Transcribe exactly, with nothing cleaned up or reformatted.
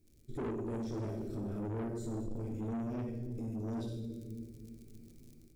You'll eventually have to come out of there at some point anyway, unless